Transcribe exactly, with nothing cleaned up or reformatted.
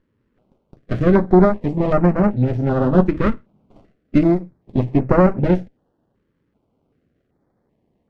La primera lectura es muy amena, no es una dramática, y la escritora es